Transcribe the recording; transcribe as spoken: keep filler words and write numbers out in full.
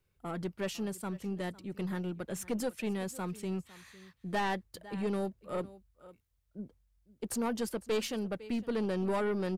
uh, depression is something that you can handle, but a schizophrenia is something that, you know, uh, it's not just the patient, but people in the environment